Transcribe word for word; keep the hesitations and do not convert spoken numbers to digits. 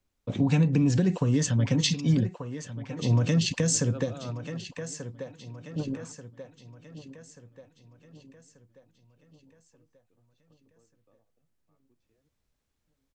وكانت بالنسبه لي كويسه، ما كانتش تقيله، وما كانش كسر بتاع.